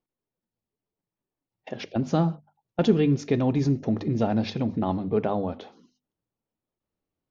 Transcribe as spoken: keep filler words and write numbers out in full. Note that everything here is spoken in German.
Herr Spencer hat übrigens genau diesen Punkt in seiner Stellungnahme bedauert.